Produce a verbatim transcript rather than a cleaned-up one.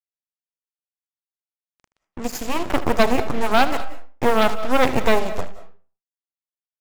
Вечеринка удали Миланы и у Артура и Давида.